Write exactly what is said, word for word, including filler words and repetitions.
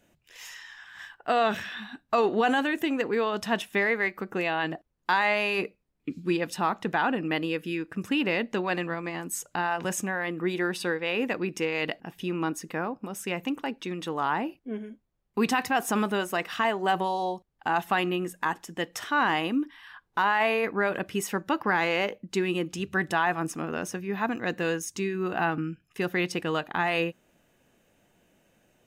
Uh, oh, one other thing that we will touch very, very quickly on. I we have talked about, and many of you completed, the When in Romance uh, listener and reader survey that we did a few months ago, mostly I think like June, July. Mm-hmm. We talked about some of those like high level uh, findings at the time. I wrote a piece for Book Riot doing a deeper dive on some of those. So if you haven't read those, do um, feel free to take a look. I